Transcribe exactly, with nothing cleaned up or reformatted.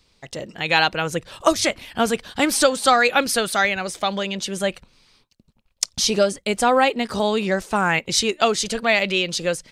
I got up and I was like, oh shit. And I was like, I'm so sorry. I'm so sorry. And I was fumbling and she was like, she goes, it's all right, Nicole, you're fine. She, oh, she took my I D and she goes,